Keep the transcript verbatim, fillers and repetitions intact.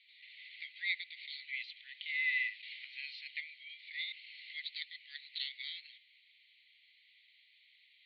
Então por que, que eu tô falando isso? Porque às vezes você tem um Golf aí, pode estar com a porta travada.